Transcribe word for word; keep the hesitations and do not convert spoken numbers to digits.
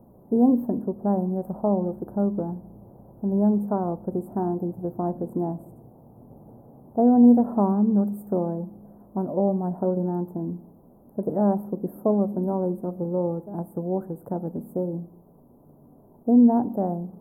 The infant will play near the hole of the cobra, and the young child put his hand into the viper's nest. They will neither harm nor destroy on all my holy mountain, for the earth will be full of the knowledge of the Lord as the waters cover the sea. In that day